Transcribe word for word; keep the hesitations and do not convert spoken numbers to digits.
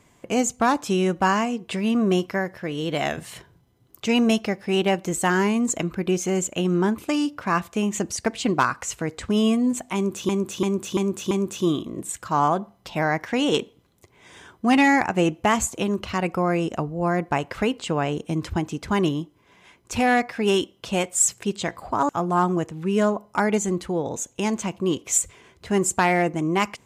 is brought to you by Dreammaker Creative. Dreammaker Creative designs and produces a monthly crafting subscription box for tweens and teen, teen, teen, teen, teens called Terra Create. Winner of a Best in Category award by Cratejoy in twenty twenty, Terra Create kits feature quality along with real artisan tools and techniques to inspire the next